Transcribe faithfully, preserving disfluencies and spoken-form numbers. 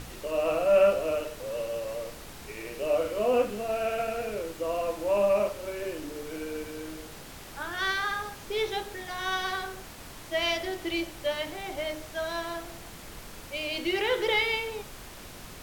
Tristesse et du regret